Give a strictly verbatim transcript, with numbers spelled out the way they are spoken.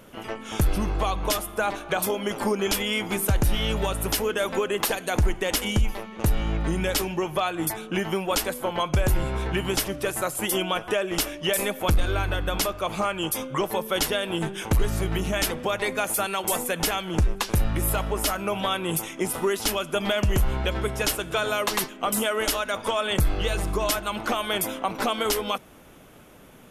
Trooper Augusta, the homie couldn't leave. His achi was the food that God in charge that created Eve. In the Umbro Valley, living waters from my belly, living scriptures I see in my telly. Yearning for the land of the milk of honey, growth of a journey. Grace will be handy, but the Gasana was a dummy. Disciples had no money, inspiration was the memory. The pictures a gallery, I'm hearing other calling. Yes God, I'm coming, I'm coming with my